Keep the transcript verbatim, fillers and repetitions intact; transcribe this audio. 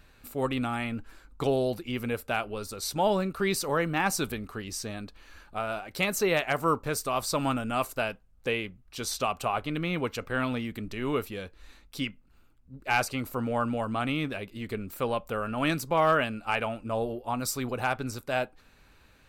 forty-nine gold, even if that was a small increase or a massive increase. And uh, I can't say I ever pissed off someone enough that they just stopped talking to me, which apparently you can do if you keep asking for more and more money. Like, you can fill up their annoyance bar, and I don't know honestly what happens if that